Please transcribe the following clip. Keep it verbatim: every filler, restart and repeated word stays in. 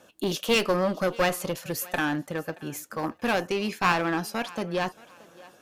Il che comunque può essere frustrante, lo capisco, però devi fare una sorta di atto